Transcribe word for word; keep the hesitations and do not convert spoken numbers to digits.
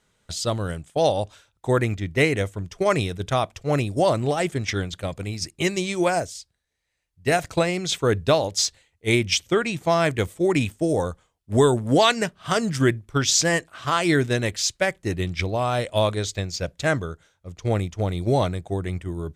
summer and fall, according to data from twenty of the top twenty-one life insurance companies in the U S Death claims for adults aged thirty-five to forty-four were one hundred percent higher than expected in July, August, and September of twenty twenty-one, according to a report